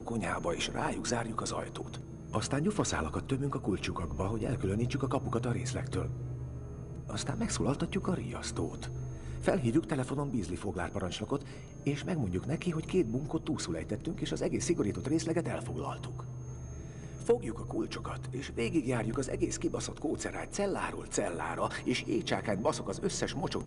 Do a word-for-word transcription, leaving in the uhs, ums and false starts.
konyhába, és rájuk zárjuk az ajtót. Aztán gyufaszálakat tömünk a kulcsukakba, hogy elkülönítsük a kapukat a részlektől. Aztán megszólaltatjuk a riasztót. Felhívjuk telefonon Beasley foglárparancsnokot, és megmondjuk neki, hogy két bunkot túlszul ejtettünk, és az egész szigorított részleget elfoglaltuk. Fogjuk a kulcsokat, és végigjárjuk az egész kibaszott kócerát celláról cellára, és éjcsákán baszok az összes mocsok